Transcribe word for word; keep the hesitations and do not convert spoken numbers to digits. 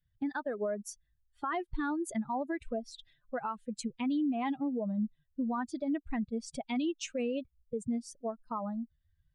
In other words, five pounds and Oliver Twist were offered to any man or woman who wanted an apprentice to any trade, business, or calling.